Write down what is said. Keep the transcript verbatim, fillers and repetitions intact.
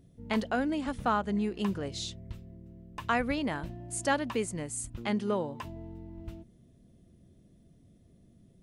and only her father knew English. Irina studied business and law.